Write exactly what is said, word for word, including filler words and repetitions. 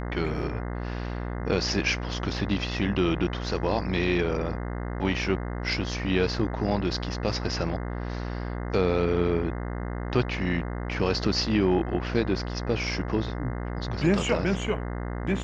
que euh, c'est, je pense que c'est difficile de, de tout savoir, mais euh, oui, je, je suis assez au courant de ce qui se passe récemment. Euh, toi, tu, tu restes aussi au, au fait de ce qui se passe, je suppose. Je pense que ça Bien sûr, bien t'intéresse. sûr.